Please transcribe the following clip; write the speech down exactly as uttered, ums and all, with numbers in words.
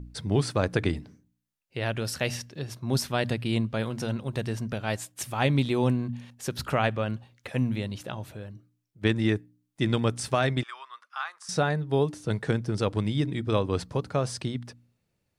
Es muss weitergehen. Ja, du hast recht, es muss weitergehen. Bei unseren unterdessen bereits zwei Millionen Subscribern können wir nicht aufhören. Wenn ihr die Nummer zwei Millionen und eins sein wollt, dann könnt ihr uns abonnieren, überall wo es Podcasts gibt.